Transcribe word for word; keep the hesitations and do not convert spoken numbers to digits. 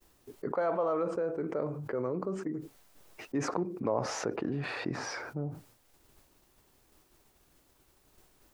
Qual é a palavra certa, então? Que eu não consigo. Escuta. Nossa, que difícil.